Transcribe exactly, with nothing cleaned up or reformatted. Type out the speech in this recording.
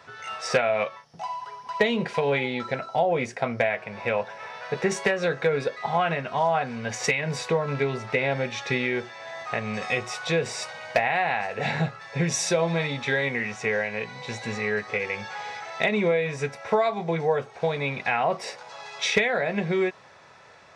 So thankfully you can always come back and heal. But this desert goes on and on, and the sandstorm deals damage to you, and it's just bad. There's so many drainers here, and it just is irritating. Anyways, it's probably worth pointing out Cheren, who is